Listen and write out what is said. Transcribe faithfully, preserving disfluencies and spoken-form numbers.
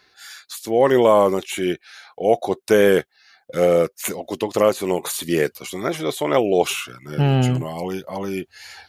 stvorila, znači, oko te Uh, oko tog tradicionalnog svijeta, što znači da su one loše, ne? Mm. Znači, ono, ali, ali